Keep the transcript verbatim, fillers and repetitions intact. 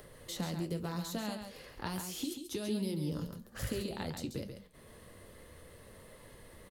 شدید وحشت از هیچ جایی نمیاد. خیلی عجیبه.